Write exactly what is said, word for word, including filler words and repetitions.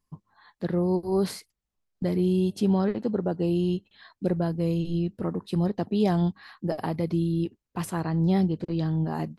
Terus dari Cimory itu berbagai berbagai produk Cimory tapi yang nggak ada di pasarannya gitu, yang nggak